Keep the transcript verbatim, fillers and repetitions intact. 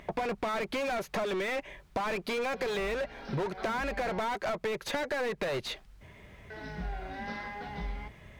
अपन parking स्थल में पार्किंगक लेल भुगतान करबाक अपेक्षा करैत अछि।